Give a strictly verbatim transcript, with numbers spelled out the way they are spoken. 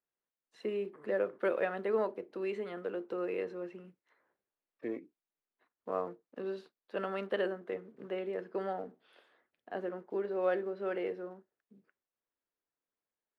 Sí, claro, pero obviamente como que tú diseñándolo todo y eso así. Sí, Wow, eso es- suena muy interesante. Deberías como hacer un curso o algo sobre eso.